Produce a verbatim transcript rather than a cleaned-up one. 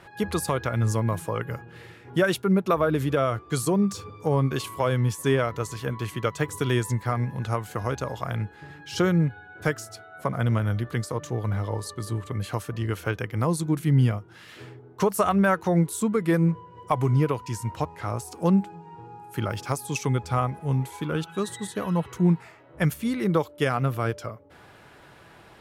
gibt es heute eine Sonderfolge. Ja, ich bin mittlerweile wieder gesund und ich freue mich sehr, dass ich endlich wieder Texte lesen kann und habe für heute auch einen schönen Text von einem meiner Lieblingsautoren herausgesucht und ich hoffe, dir gefällt er genauso gut wie mir. Kurze Anmerkung zu Beginn, abonnier doch diesen Podcast und vielleicht hast du es schon getan und vielleicht wirst du es ja auch noch tun, empfehle ihn doch gerne weiter.